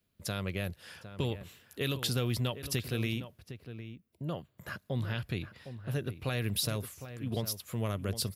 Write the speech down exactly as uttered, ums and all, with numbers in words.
time again. Time but again. it looks but as though he's not particularly, not particularly not unhappy. unhappy. I think the player himself, the player himself he wants, from what I've read, some,